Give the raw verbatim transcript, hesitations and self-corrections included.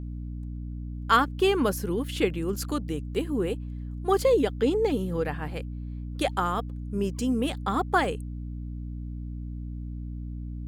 आपके मसरूफ शेड्यूल्स को देखते हुए मुझे यकीन नहीं हो रहा है कि आप मीटिंग में आ पाए।